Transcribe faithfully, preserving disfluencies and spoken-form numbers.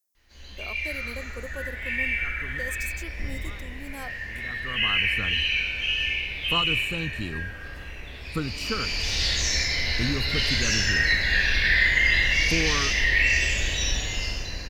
Doctor என்னிடம் கொடுப்பதற்கு முன் டெஸ்ட் ஸ்ட்ரிப் மீது தும்மினார். After our Bible study. Father, thank you for the church that you have put together here. For